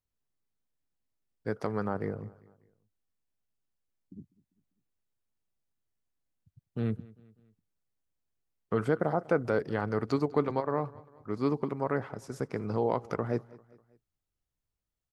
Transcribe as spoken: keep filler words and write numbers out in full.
اطمن عليه اه. مم. والفكرة حتى ده يعني ردوده كل مرة ردوده كل مرة يحسسك ان هو اكتر واحد